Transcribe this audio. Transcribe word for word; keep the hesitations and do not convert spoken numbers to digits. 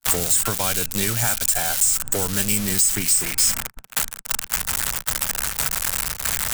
provided new habitats for many new species.